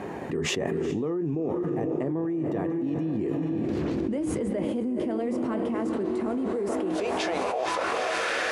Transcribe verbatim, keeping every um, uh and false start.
Der Chef. Learn more at emory dot e d u. This is the Hidden Killers podcast with Tony Bruschi. Featuring author